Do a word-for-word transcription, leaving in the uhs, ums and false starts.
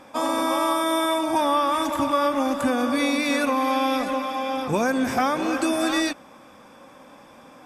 الله أكبر كبيرا والحمد لله.